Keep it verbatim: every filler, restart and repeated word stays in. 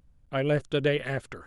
I left the day after.